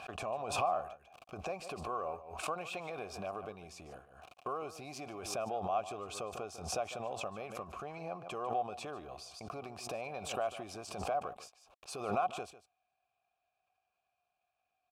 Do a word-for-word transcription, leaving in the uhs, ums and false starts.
Home was hard, but thanks to Burrow, furnishing it has never been easier. Burrow's easy-to-assemble modular sofas and sectionals are made from premium, durable materials, including stain and scratch-resistant fabrics. So they're not just